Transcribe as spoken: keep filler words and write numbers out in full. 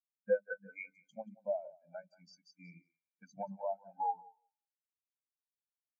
death at the age of twenty-five in nineteen sixty-eight, is one rock and roller.